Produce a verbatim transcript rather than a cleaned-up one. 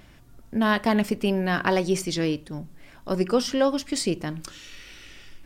να κάνει αυτή την αλλαγή στη ζωή του. Ο δικός σου λόγος ποιος ήταν?